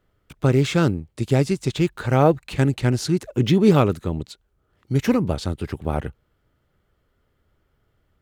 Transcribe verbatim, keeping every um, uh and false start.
پریشان تکیاز ژےٚ چھیٚے خراب کھٮ۪ن کھینہٕ سۭتۍ عجیٖبٕے حالت گٔمٕژ۔ مےٚ چھنہٕ باسان ژٕ چھکھ وارٕ۔